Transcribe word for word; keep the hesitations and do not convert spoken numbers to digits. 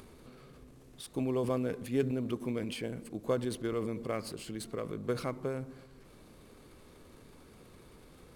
skumulowane w jednym dokumencie w układzie zbiorowym pracy, czyli sprawy B H P,